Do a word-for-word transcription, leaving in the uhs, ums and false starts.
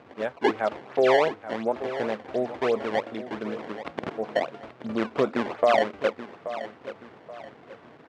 Yeah, we have four and want to connect all four directly to the middle. We put these five,